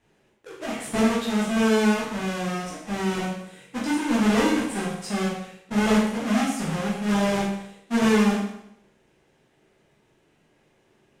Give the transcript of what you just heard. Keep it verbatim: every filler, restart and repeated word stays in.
expenditure is more, and um, it doesn't really lend itself to the life that we used to have, where, you know,